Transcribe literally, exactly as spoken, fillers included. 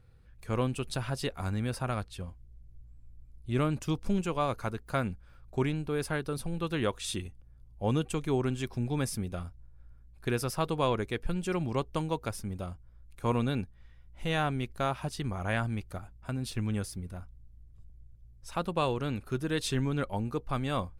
결혼조차 하지 않으며 살아갔죠. 이런 두 풍조가 가득한 고린도에 살던 성도들 역시 어느 쪽이 옳은지 궁금했습니다. 그래서 사도 바울에게 편지로 물었던 것 같습니다. 결혼은 해야 합니까? 하지 말아야 합니까? 하는 질문이었습니다. 사도 바울은 그들의 질문을 언급하며